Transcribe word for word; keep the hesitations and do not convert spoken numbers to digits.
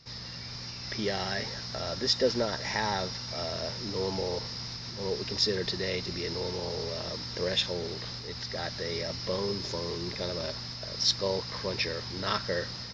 P I. Uh, this does not have uh, normal, what we consider today to be a normal uh, threshold. It's got a, a bone phone, kind of a, a skull cruncher, knocker